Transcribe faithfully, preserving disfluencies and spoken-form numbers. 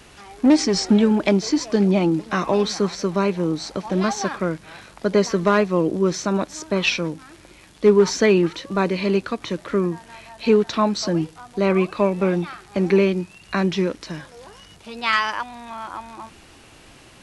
Missus Nhung and Sister Nhang are also survivors of the massacre, but their survival was somewhat special. They were saved by the helicopter crew, Hugh Thompson, Larry Colburn, and Glenn Andreotta.